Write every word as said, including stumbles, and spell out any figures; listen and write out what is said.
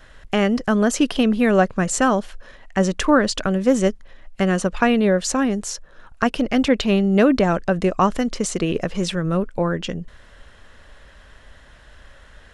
And unless he came here like myself, as a tourist on a visit, and as a pioneer of science, I can entertain no doubt of the authenticity of his remote origin.